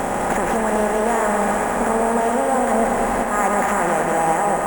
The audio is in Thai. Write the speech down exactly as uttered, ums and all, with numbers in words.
ถึงพรุ่งนี้หรือยังรู้ไหมว่ามันกลายเป็นข่าวใหญ่ไปแล้ว